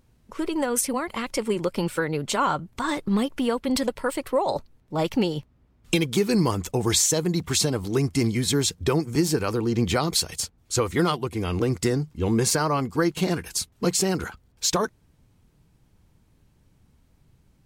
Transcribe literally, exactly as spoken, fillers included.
including those who aren't actively looking for a new job, but might be open to the perfect role, like me. In a given month, over seventy percent of LinkedIn users don't visit other leading job sites. So if you're not looking on LinkedIn, you'll miss out on great candidates, like Sandra. Start